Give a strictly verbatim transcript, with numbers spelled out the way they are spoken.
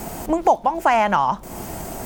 มึงปกป้องแฟนเหรอ